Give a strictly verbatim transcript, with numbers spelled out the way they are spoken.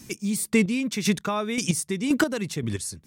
İstediğin çeşit kahveyi istediğin kadar içebilirsin.